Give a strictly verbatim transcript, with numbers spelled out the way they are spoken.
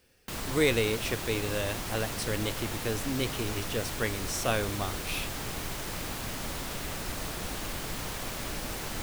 Really, it should be the Alexa and Nikki, because Nikki is just bringing so much